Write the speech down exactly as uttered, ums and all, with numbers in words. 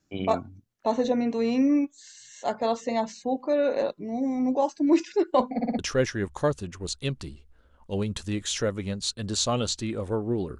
Pa- E Pasta de amendoim, aquela sem açúcar, eu não, não gosto muito, não. the treasury of Carthage was empty, owing to the extravagance and dishonesty of her ruler.